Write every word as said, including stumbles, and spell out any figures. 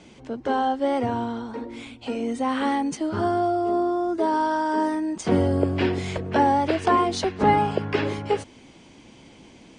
Above it all, here's a hand to hold on to. But if I should break, if